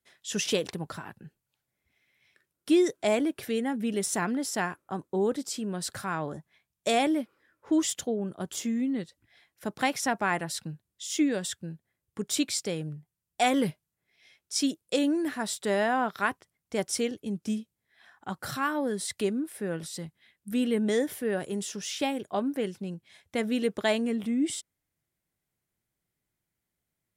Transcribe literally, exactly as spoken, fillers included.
Socialdemokraten. Gid alle kvinder ville samle sig om otte timers kravet. Alle, hustruen og tynet, fabriksarbejdersken, syersken, butiksdamen, alle. Ti ingen har større ret dertil end de, og kravets gennemførelse ville medføre en social omvæltning, der ville bringe lys